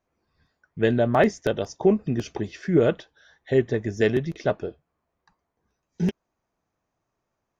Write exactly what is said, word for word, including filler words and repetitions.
Wenn der Meister das Kundengespräch führt, hält der Geselle die Klappe.